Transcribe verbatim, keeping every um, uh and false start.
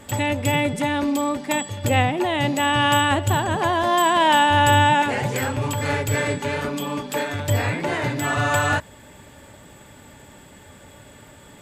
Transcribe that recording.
गजमुख Gananath गजमुख गजमुख